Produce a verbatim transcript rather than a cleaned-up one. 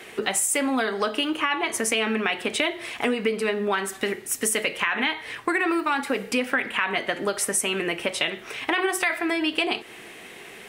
a similar looking cabinet. So say I'm in my kitchen and we've been doing one spe specific cabinet, we're gonna move on to a different cabinet that looks the same in the kitchen. And I'm gonna start from the beginning.